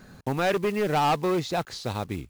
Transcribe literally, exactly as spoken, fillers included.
عمیر بن راب ٲسۍ اکھ صحابی